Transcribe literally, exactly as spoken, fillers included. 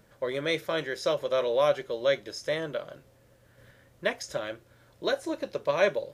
or you may find yourself without a logical leg to stand on. Next time, let's look at the Bible